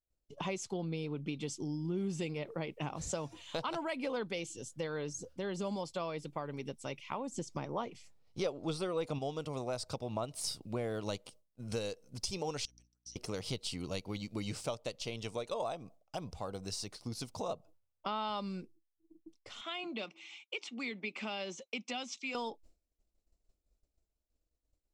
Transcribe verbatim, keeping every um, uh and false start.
high school me would be just losing it right now. So on a regular basis, there is there is almost always a part of me that's like, how is this my life? Yeah. Was there like a moment over the last couple months where like the, the team ownership in particular hit you, like where you where you felt that change of like, oh, I'm I'm part of this exclusive club? Um, kind of. It's weird because it does feel